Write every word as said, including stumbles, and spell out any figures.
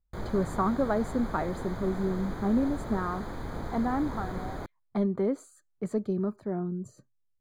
To a Song of Ice and Fire Symposium. My name is Nao. And I'm Harma. And this is a Game of Thrones.